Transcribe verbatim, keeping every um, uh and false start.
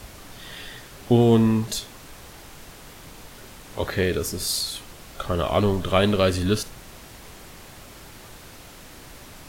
Und okay, das ist, keine Ahnung, dreiunddreißig Listen.